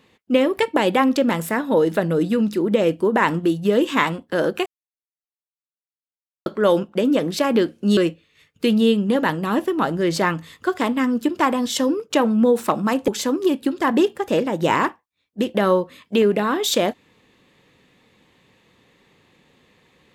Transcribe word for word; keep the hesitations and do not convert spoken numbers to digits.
Nếu các bài đăng trên mạng xã hội và nội dung chủ đề của bạn bị giới hạn ở các vật lộn để nhận ra được nhiều người. Tuy nhiên, nếu bạn nói với mọi người rằng có khả năng chúng ta đang sống trong mô phỏng máy cuộc sống như chúng ta biết có thể là giả, biết đâu điều đó sẽ